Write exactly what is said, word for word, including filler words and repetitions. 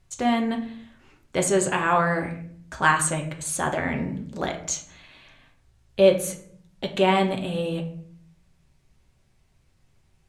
This is our classic Southern lit. It's, again, a